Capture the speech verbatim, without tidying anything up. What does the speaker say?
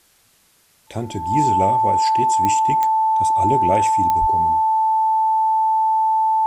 Tante Gisela war es stets wichtig, dass alle gleich viel bekommen.